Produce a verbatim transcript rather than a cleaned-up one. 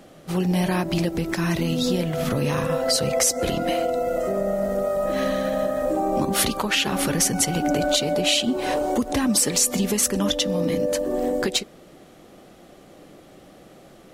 vulnerabilă pe care el vroia să o exprime. Mă înfricoșa fără să înțeleg de ce, deși puteam să-l strivesc în orice moment, căci